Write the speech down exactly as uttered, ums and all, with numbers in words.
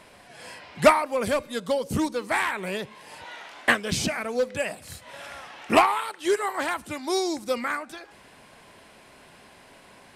God will help you go through the valley and the shadow of death. Lord, you don't have to move the mountain.